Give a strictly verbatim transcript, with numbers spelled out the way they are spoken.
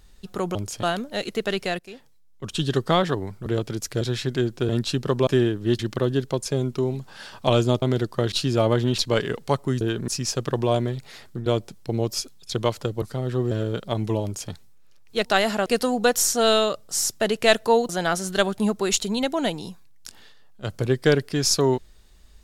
problém, i ty pedikérky? Určitě dokážou pediatrické řešit i ty menší problémy, ty větší poradit pacientům, ale znát tam i dokáží závažnější, třeba i opakující se problémy, dát pomoc třeba v té pokážové ambulanci. Jak ta je hra? Je to vůbec s pedikérkou ze zdravotního pojištění nebo není? Pedikérky jsou